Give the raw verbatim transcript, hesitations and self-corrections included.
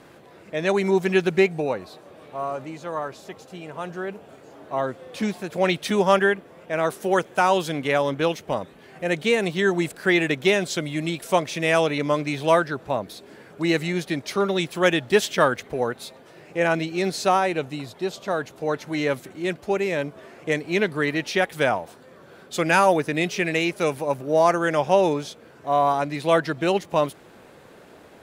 And then we move into the big boys. Uh, these are our sixteen hundred, our twenty-two hundred, and our four thousand gallon bilge pump. And again, here we've created, again, some unique functionality among these larger pumps. We have used internally threaded discharge ports, and on the inside of these discharge ports, we have in, put in an integrated check valve. So now, with an inch and an eighth of, of water in a hose uh, on these larger bilge pumps,